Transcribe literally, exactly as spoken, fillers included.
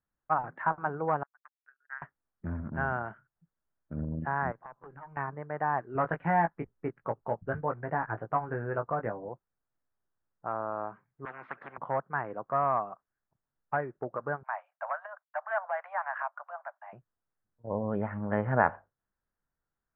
ก็ถ้ามันรั่วแล้วก็ต้องซื้อนะอืมอืเอมออืใช่มเพอพื้นห้องน้ำนี่ไม่ได้เราจะแค่ปิดปิดกบกบด้านบนไม่ได้อาจจะต้องรื้อแล้วก็เดี๋ยวเอ่อลงสกิมโค้ดใหม่แล้วก็ค่อยปูกระเบื้องใหม่แต่ว่าเลือกกระเบื้องไว้ได้ยังอะครับกระเบื้องแบบไหนโอ้ยังเลยถ้าแบบ